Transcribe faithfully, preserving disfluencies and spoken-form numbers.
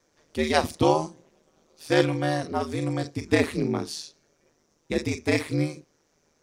Και γι' αυτό θέλουμε να δίνουμε την τέχνη μας. Γιατί η τέχνη